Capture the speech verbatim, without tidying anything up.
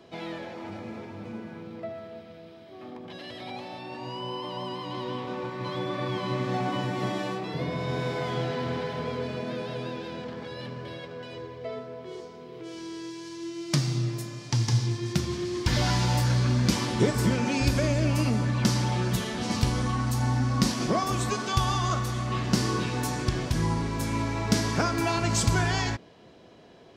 If you're leaving, close the door. I'm not expecting